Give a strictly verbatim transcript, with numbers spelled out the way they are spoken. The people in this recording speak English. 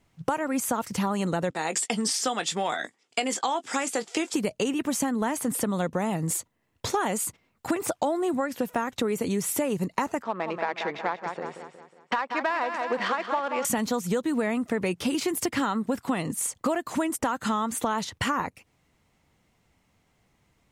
buttery soft Italian leather bags, and so much more. And is all priced at fifty to eighty percent less than similar brands. Plus, Quince only works with factories that use safe and ethical manufacturing practices. Pack your bags with high-quality essentials you'll be wearing for vacations to come with Quince. Go to quince.com slash pack.